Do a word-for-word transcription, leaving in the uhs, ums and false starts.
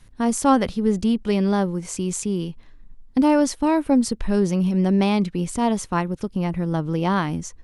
I saw that he was deeply in love with Cece, and I was far from supposing him the man to be satisfied with looking at her lovely eyes.